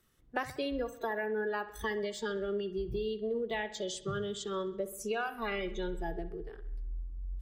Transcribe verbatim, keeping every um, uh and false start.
وقتی این دختران و لبخندشان رو می‌دیدید، نور در چشمانشان بسیار هیجان زده بودند.